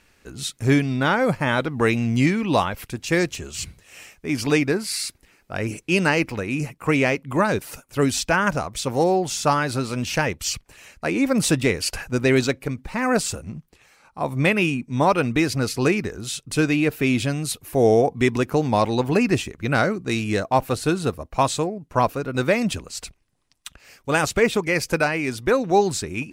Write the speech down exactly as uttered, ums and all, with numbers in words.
who know how to bring new life to churches. These leaders, they innately create growth through startups of all sizes and shapes. They even suggest that there is a comparison of many modern business leaders to the Ephesians four biblical model of leadership. You know, the uh, offices of apostle, prophet and evangelist. Well, our special guest today is Bill Woolsey,